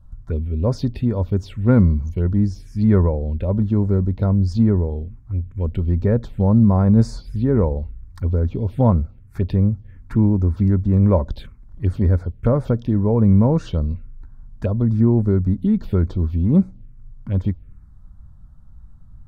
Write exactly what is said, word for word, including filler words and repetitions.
the velocity of its rim will be zero. W will become zero. And what do we get? one minus zero, a value of one, fitting to the wheel being locked. If we have a perfectly rolling motion, W will be equal to V, and we